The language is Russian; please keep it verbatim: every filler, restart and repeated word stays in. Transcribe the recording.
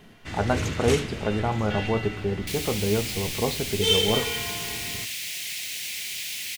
Однако в проекте программы работы приоритет отдается вопросу о переговорах